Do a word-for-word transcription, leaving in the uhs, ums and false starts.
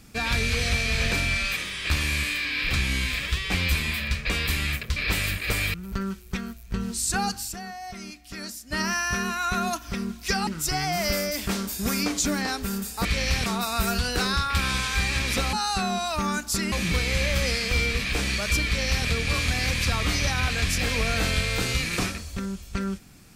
So take us now, good day. We dreamt of getting our lives haunted away, but together we'll make our reality work.